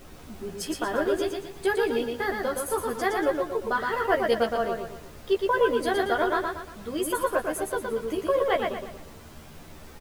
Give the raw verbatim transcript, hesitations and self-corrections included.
बुझी पारोनी जे जने नेता दस हजार लोक को बाहर कर देबा परे किपरि निजर दरमा दुई सौ प्रतिशत वृद्धि करि पारे।